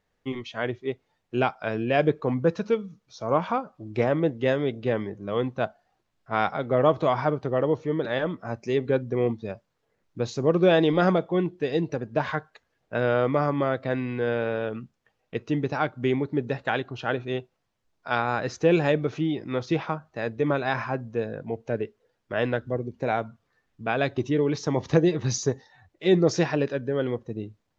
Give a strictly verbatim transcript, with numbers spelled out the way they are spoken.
مش عارف ايه. لا اللعب الكومبيتيتيف بصراحه جامد جامد جامد، لو انت ه- جربته او حابب تجربه في يوم من الايام هتلاقيه بجد ممتع. بس برضو يعني مهما كنت انت بتضحك، آه، مهما كان آه، التيم بتاعك بيموت من الضحك عليك ومش عارف ايه، ستيل هيبقى في نصيحة تقدمها لأي حد مبتدئ، مع انك برضو بتلعب بقالك كتير ولسه مبتدئ، بس ايه النصيحة اللي تقدمها للمبتدئين؟